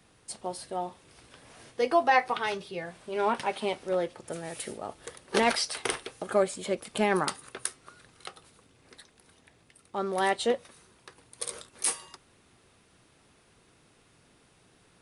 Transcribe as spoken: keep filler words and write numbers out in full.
supposed to go. They go back behind here. You know what? I can't really put them there too well. Next, of course, you take the camera. Unlatch it.